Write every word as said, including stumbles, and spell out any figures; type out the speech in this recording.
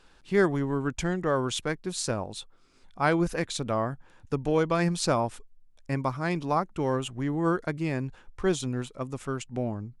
Here we were returned to our respective cells, I with Exodar, the boy by himself, and behind locked doors we were again prisoners of the firstborn.